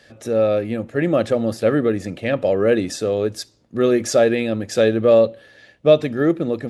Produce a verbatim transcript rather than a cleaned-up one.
Uh, you know, pretty much almost everybody's in camp already, so it's really exciting. I'm excited about about the group and looking